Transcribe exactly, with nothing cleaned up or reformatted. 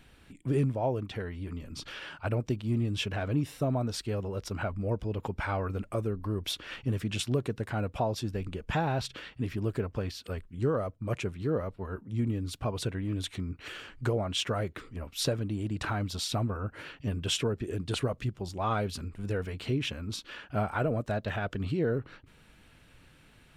involuntary unions. I don't think unions should have any thumb on the scale that lets them have more political power than other groups. And if you just look at the kind of policies they can get passed, and if you look at a place like Europe, much of Europe, where unions, public sector unions can go on strike, you know, seventy, eighty times a summer and destroy and disrupt people's lives and their vacations, uh, I don't want that to happen here.